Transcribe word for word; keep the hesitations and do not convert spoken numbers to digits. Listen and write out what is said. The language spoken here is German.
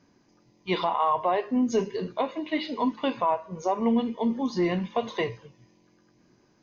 Ihre Arbeiten sind in öffentlichen und privaten Sammlungen und Museen vertreten.